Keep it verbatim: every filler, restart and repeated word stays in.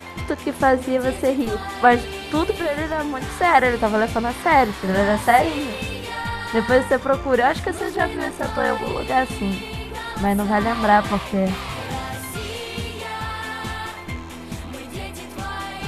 tudo que fazia você rir. Mas tudo pra ele era muito sério, ele tava levando a sério, ele era serinho. Depois você procura, eu acho que você já viu esse ator em algum lugar assim. Mas não vai lembrar porque...